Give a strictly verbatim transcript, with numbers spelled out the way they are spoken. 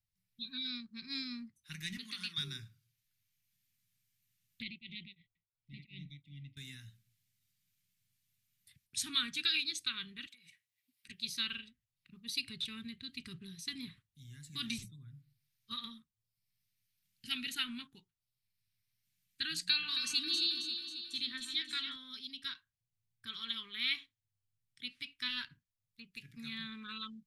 Mm-mm, mm-mm. Harganya murahan mana? Daripada gacuan. Gacuan itu ya. Sama aja kayaknya standar deh. Berkisar berapa sih gacuan itu tiga belasan ya? Iya sih. Oh, di situ kan. Oh, oh. Hampir sama kok. Terus kalau sini ciri khasnya kalau ini Kak, kalau oleh-oleh keripik Kak, keripiknya Malang.